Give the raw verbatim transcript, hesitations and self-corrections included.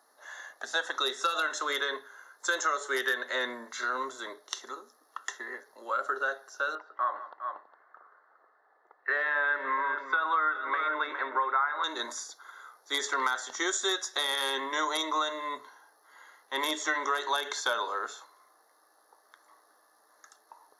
Specifically southern Sweden, central Sweden, and Jönköping, whatever that says. Um, um, and settlers mainly in Rhode Island and eastern Massachusetts and New England and eastern Great Lakes settlers.